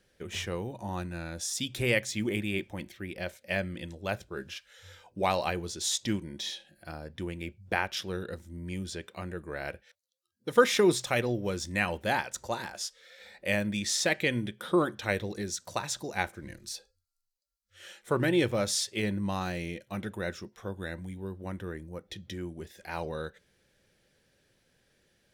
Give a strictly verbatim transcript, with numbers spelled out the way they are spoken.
show on uh, C K X U eighty-eight point three F M in Lethbridge while I was a student uh, doing a Bachelor of Music undergrad. The first show's title was Now That's Class, and the second current title is Classical Afternoons. For many of us in my undergraduate program, we were wondering what to do with our